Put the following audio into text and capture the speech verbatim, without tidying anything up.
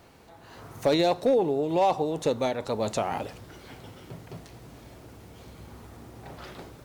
Fayaqulu Allahu tabaraka wa ta'ala,